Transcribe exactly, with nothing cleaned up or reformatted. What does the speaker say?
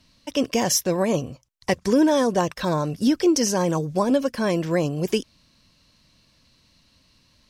Second guess the ring. At Blue Nile dot com, you can design a one-of-a-kind ring with the